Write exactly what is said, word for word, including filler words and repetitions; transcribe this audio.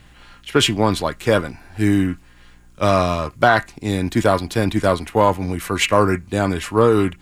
especially ones like Kevin, who uh, back in two thousand ten, two thousand twelve, when we first started down this road,